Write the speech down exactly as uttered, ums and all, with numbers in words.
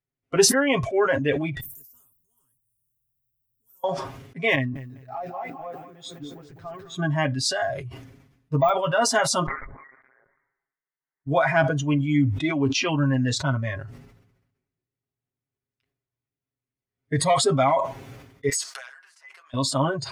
But it's very important that we pick this up. Well, again, and I like what, what the congressman had to say. The Bible does have something. What happens when you deal with children in this kind of manner? It talks about it's better to take a millstone and tie